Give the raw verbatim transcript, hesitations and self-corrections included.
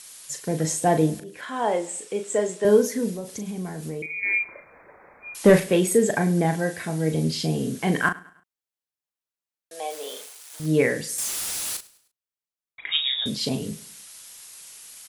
for the study because it says those who look to him are radiant. Their faces are never covered in shame. And I, many years in shame.